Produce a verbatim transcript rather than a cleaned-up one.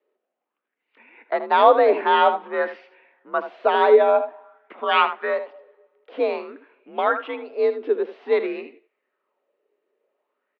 And now they have this Messiah, prophet, king marching into the city